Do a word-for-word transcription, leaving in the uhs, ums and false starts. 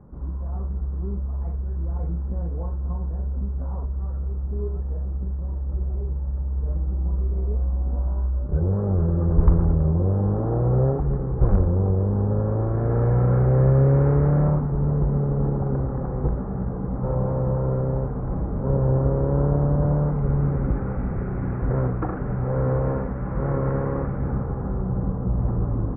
two thousand three five thirty i, he's carrying one tone, that's eight thousand. eighty-two and seventy-two point eight eight. seventy-two point eight eight eight.